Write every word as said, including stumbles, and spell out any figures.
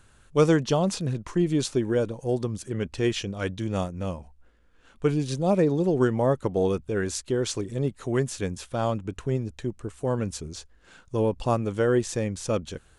Whether Johnson had previously read Oldham's Imitation I do not know, but it is not a little remarkable that there is scarcely any coincidence found between the two performances, though upon the very same subject.